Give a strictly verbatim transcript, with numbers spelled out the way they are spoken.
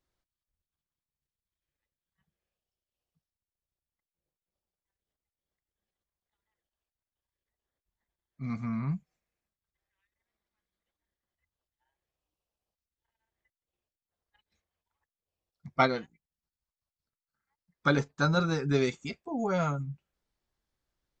Ujú. Para, para el estándar de, de vejez, pues, weón.